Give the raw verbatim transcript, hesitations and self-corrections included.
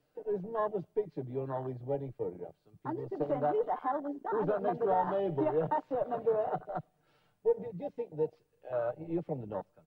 There's a marvellous picture of you on all these wedding photographs. And people saying that, who the hell was that? Who's that next to our Mabel? Yeah, yeah. I don't remember it. Well, do, do you think that, uh, you're from the North Country,